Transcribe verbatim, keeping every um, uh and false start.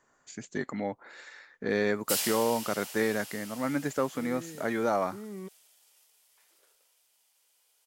este, como eh, educación, carretera, que normalmente Estados Unidos Sí, ayudaba. mm,